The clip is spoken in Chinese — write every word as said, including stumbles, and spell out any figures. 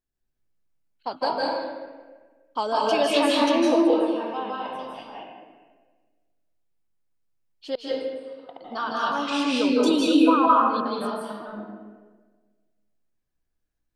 好的，好的，这个菜是中国菜还是外国菜？这那它是有地域划分的一道菜吗？